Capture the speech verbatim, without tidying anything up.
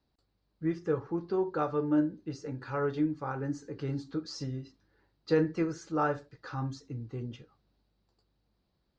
With the Hutu government is encouraging violence against Tutsis, Gentille's life becomes in danger.